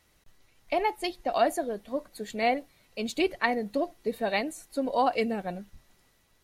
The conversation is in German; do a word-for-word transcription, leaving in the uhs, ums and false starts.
Ändert sich der äußere Druck zu schnell, entsteht eine Druckdifferenz zum Ohrinneren.